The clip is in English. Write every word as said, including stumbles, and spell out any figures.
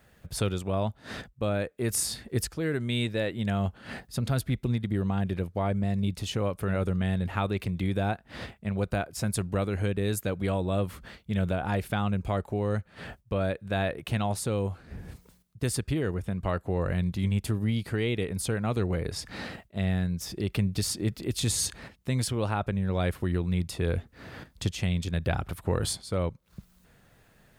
episode as well. But it's it's clear to me that, you know, sometimes people need to be reminded of why men need to show up for other men and how they can do that and what that sense of brotherhood is that we all love, you know, that I found in parkour, but that can also disappear within parkour, and you need to recreate it in certain other ways. And it can just it it's just things will happen in your life where you'll need to to change and adapt, of course. So